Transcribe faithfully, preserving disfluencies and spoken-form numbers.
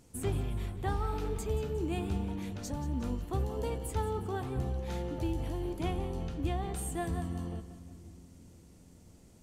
當天你在無風的秋季別去的一生